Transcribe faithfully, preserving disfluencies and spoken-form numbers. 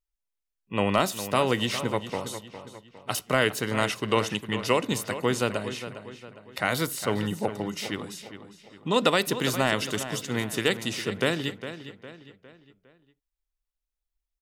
Но у нас встал логичный вопрос. А справится ли наш художник Midjourney с такой задачей? Кажется, у него получилось. Но давайте признаем, что искусственный интеллект еще далек.